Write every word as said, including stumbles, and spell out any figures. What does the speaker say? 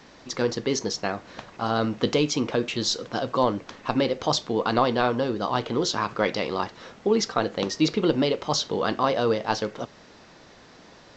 to go into business now. Um, the dating coaches that have gone have made it possible, and I now know that I can also have a great dating life. All these kind of things. These people have made it possible, and I owe it as a